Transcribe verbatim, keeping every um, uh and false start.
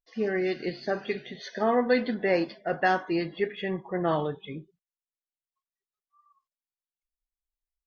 period is subject to scholarly debate about the Egyptian chronology.